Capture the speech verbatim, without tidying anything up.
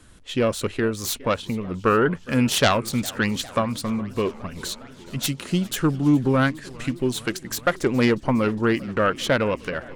She also hears the splashing of the bird, and shouts and screams thumps on the boat planks, and she keeps her blue-black pupils fixed expectantly upon the great dark shadow up there.